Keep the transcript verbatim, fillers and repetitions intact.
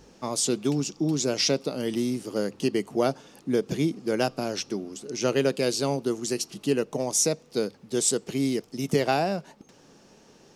En ce douze août, j'achète un livre québécois, le prix de la page douze. J'aurai l'occasion de vous expliquer le concept de ce prix littéraire.